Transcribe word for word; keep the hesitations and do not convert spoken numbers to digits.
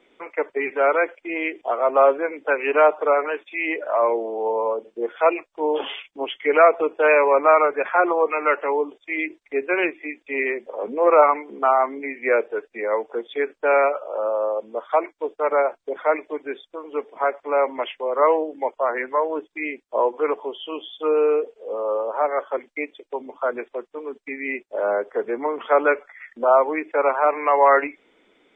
که په اداره کې هغه لازم تغییرات رانشي او د خلکو مشکلاتو ته یوه لاره د حل ونه لټول شي، کېدلی شي چې نوره هم ناامني زیاته شي او که چېرته له خلکو سره د خلکو د ستونزو په هکله مشوره او مفاهمه وشي او بالخصوص هغه خلکې چې په مخالفتونو کې وي که د موږ خلک له هغوی سره هر نوع اړیکې